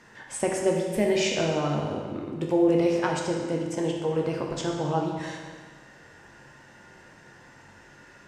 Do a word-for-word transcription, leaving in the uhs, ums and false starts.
sex ve více než uh, dvou lidech a ještě ve více než dvou lidech opačného pohlaví